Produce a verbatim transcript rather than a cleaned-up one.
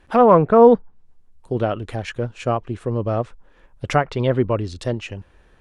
"Hello, Uncle!" called out Lukashka sharply from above, attracting everybody's attention.